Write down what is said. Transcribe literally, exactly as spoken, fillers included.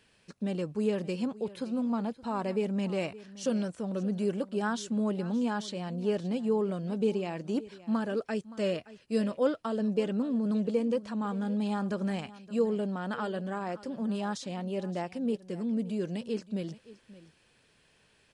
Etmeli, bu yerde hem otuz ming manat para vermeli. Şondan sonra müdürlük yaş muallimin yaşayan yerine yollanma berýär diýip Maral aýtdy. Ýöne ol alym berimiň munyň bilen de tamamlanmaýandygyny, yollanmany alan raýatyň ony yaşayan yerindäki mekdebiň müdürine eltmeli.